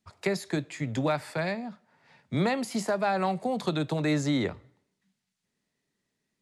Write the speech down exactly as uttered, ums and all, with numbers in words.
Qu'est-ce que tu dois faire, même si ça va à l'encontre de ton désir?